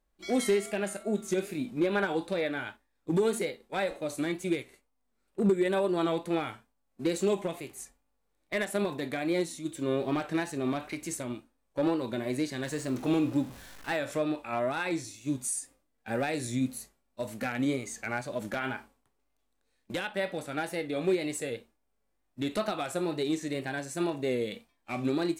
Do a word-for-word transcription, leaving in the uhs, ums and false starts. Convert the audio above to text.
Who says can I out free? Near man out toy na. Ubon said why it cost ninety work. Ubi na one out one. There's no profit. And as some of the Ghanaians you to know, or Matanas and or create some common organization, I say some common group. I am from Arise Youths, Arise Youth of Ghanaians and also of Ghana. Their purpose, and I said the Omoyani say they talk about some of the incidents and I say some of the abnormalities